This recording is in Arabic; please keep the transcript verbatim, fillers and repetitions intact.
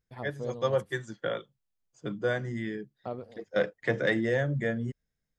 الحاجات دي حرفيا تعتبر والله. كنز فعلا، صدقني. أب- كانت كانت أيام جميلة.